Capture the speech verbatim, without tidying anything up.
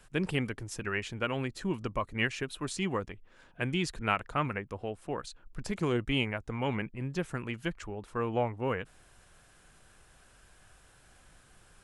Then came the consideration that only two of the buccaneer ships were seaworthy, and these could not accommodate the whole force, particularly being at the moment indifferently victualled for a long voyage.